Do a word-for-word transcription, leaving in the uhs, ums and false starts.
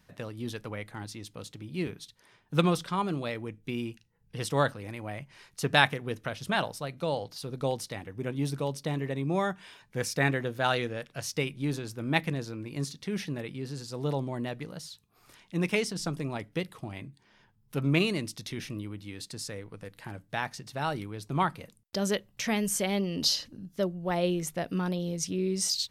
They'll use it the way currency is supposed to be used. The most common way would be, historically anyway, to back it with precious metals like gold. So the gold standard. We don't use the gold standard anymore. The standard of value that a state uses, the mechanism, the institution that it uses is a little more nebulous. In the case of something like Bitcoin, the main institution you would use to say that it kind of backs its value is the market. Does it transcend the ways that money is used